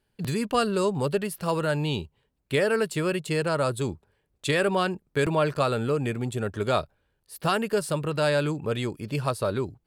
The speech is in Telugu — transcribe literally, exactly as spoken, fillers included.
ఈ ద్వీపాల్లో మొదటి స్థావరాన్ని కేరళ చివరి చేరా రాజు చేరమాన్ పెరుమాళ్ కాలంలో నిర్మించినట్లుగా స్థానిక సంప్రదాయాలు మరియు ఇతిహాసాలు.